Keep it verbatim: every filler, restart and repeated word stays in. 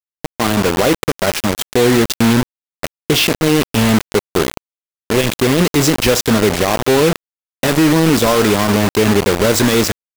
find the right professionals for your team efficiently and for free. LinkedIn isn't just another job board. Everyone is already on LinkedIn with their resumes